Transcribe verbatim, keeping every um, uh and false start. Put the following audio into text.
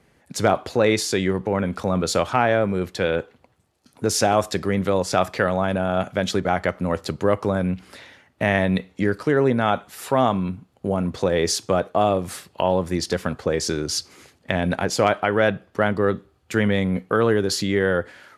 It's about place. So you were born in Columbus, Ohio, moved to the South to Greenville, South Carolina, eventually back up north to Brooklyn. And you're clearly not from one place, but of all of these different places. And I, so I, I read Brown Girl Dreaming earlier this year,